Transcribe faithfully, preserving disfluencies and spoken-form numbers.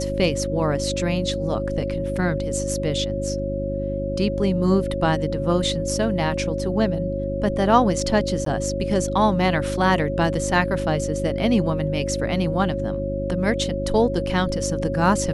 Edward's face wore a strange look that confirmed his suspicions. Deeply moved by the devotion so natural to women, but that always touches us because all men are flattered by the sacrifices that any woman makes for any one of them, the merchant told the Countess of the gossip